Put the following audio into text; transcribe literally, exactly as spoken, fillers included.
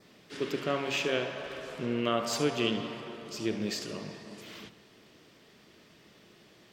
Spotykamy się na co dzień z jednej strony.